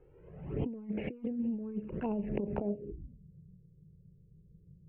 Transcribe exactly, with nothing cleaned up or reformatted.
Мультфильм мульт азбука.